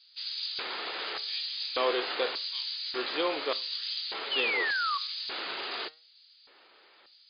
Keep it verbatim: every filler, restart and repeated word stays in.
Notice that resumes seamless.